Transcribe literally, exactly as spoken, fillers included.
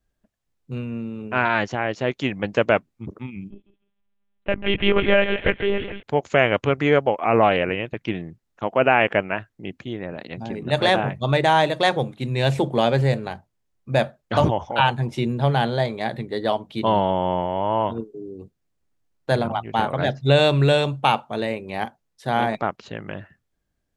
อือ่ามใช่ใช่กลิ่นมันจะแบบอืมแต่มีรีวิวเยอะพวกแฟนกับเพื่อนพี่ก็บอกอร่อยอะไรเงี้ยแต่กลิ่นเขาก็ได้กันนะมีพี่เนี่ยแหละยังใช่กินแรไม่ค่อยได้กๆผมก็ไม่ได้แรกๆผมกินเนื้อสุกร้อยเปอร์เซ็นต์นะแบบอ๋ต้องทานอทั้งชิ้นเท่านั้นอะไรอย่างเงี้ยถึงจะยอมกินอ๋อเออแต่หลังๆมาน้องอยู่แถวราชก็แบบเริ่มเริ่มปรับอะไรอย่างเงี้ยใช่ เริ่มปรับใช่ไหม